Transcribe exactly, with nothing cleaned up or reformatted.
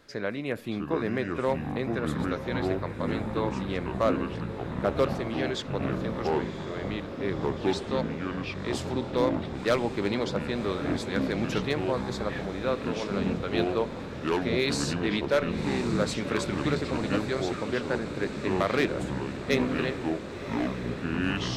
En la línea cinco de metro entre las estaciones de Campamento y Empalme, catorce millones cuatrocientos veintinueve mil euros. Esto es fruto de algo que venimos haciendo desde hace mucho tiempo, antes en la comunidad, luego en el ayuntamiento, que es evitar que las infraestructuras de comunicación se conviertan entre, en barreras entre